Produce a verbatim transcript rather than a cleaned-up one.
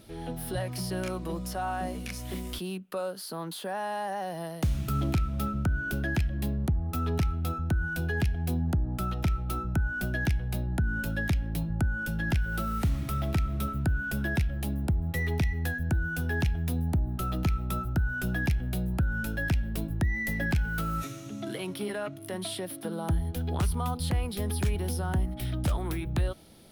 Flexible ties keep us on track. Link it up, then shift the line. One small change, it's redesign. Don't rebuild.